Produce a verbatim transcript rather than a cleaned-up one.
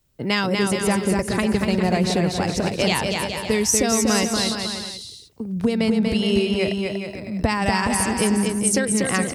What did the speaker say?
Now it now is exactly the kind of thing that I should have liked. Like, yeah, yeah, yeah. There's so, so much, much women, women being badass, badass in, in certain, certain